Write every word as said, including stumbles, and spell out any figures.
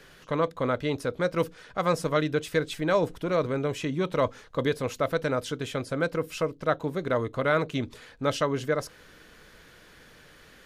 Konopko na pięćset metrów awansowali do ćwierćfinałów, które odbędą się jutro. Kobiecą sztafetę na trzy tysiące metrów w short tracku wygrały Koreanki. Nasza łyżwiarska